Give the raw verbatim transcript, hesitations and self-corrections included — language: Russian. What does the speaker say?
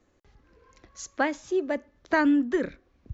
спасибо тандыр